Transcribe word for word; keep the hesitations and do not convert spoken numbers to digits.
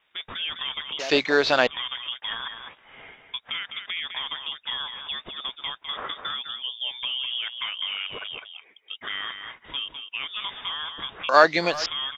figures, and I arguments